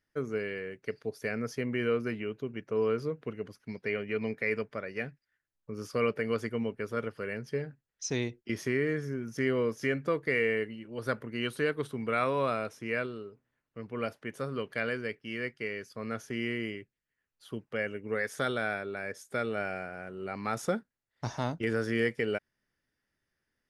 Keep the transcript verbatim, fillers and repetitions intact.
de que postean así en videos de YouTube y todo eso, porque pues como te digo, yo nunca he ido para allá, entonces solo tengo así como que esa referencia. Sí, Y sí, sí, sí, o siento que, y- o sea, porque yo estoy acostumbrado a- así al, por ejemplo, las pizzas locales de aquí, de que son así súper gruesa la, la, esta, la, la masa, ajá. y es así de que